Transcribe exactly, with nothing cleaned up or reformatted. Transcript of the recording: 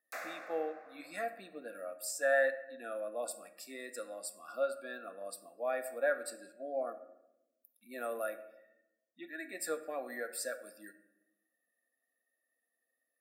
people, you have people that are upset, you know, I lost my kids, I lost my husband, I lost my wife, whatever, to this war. You know, like, you're going to get to a point where you're upset with your